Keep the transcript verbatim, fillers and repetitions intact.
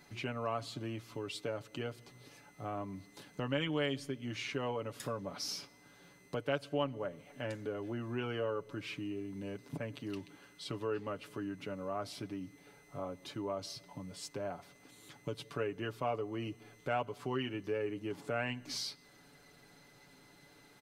generosity for staff gift. Um, there are many ways that you show and affirm us, but that's one way, and uh, we really are appreciating it. Thank you so very much for your generosity uh, to us on the staff. Let's pray. Dear Father, we bow before you today to give thanks